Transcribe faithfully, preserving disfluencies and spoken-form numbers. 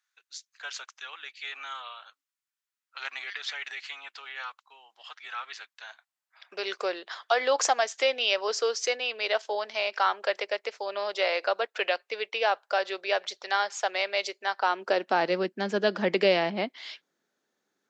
कर सकते हो, लेकिन अगर नेगेटिव साइड देखेंगे तो ये आपको बहुत गिरा भी सकता है। बिल्कुल, और लोग समझते नहीं है, वो सोचते नहीं मेरा फ़ोन है, काम करते करते फ़ोन हो जाएगा, बट प्रोडक्टिविटी आपका जो भी आप जितना समय में जितना काम कर पा रहे हो वो इतना ज़्यादा घट गया है